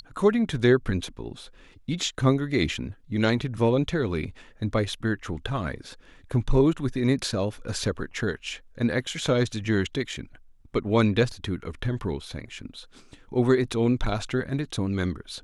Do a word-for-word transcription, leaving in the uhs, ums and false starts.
According to their principles, each congregation, united voluntarily and by spiritual ties, composed within itself a separate church, and exercised a jurisdiction, but one destitute of temporal sanctions, over its own pastor and its own members.